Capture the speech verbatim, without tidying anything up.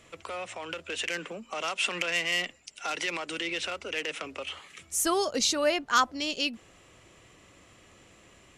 आपका founder president हूँ और आप सुन रहे हैं आरजे माधुरी के साथ रेड एफएम पर। सो so, शोएब, आपने एक